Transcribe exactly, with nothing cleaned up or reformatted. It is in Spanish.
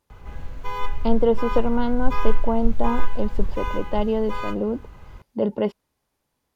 Entre sus hermanos se cuenta el subsecretario de Salud del presidente